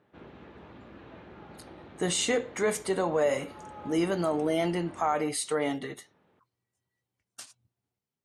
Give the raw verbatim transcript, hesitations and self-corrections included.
The ship drifted away, leaving the landing party stranded.